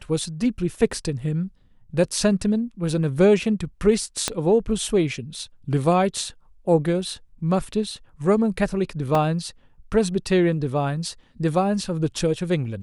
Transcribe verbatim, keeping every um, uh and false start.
It was deeply fixed in him. That sentiment was an aversion to priests of all persuasions, Levites, augurs, mufters, Roman Catholic divines, Presbyterian divines, divines of the Church of England.